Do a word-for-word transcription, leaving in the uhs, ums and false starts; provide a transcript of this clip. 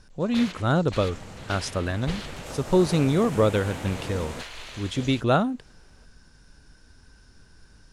"What are you glad about?" asked Olenin. "Supposing your brother had been killed, would you be glad?"